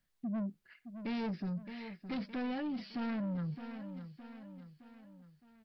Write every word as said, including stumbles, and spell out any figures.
Eso, te estoy avisando.